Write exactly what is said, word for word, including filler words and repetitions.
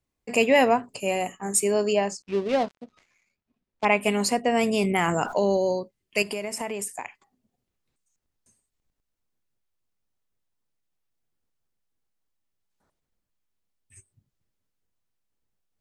que llueva, que han sido días lluviosos, para que no se te dañe nada o te quieres arriesgar.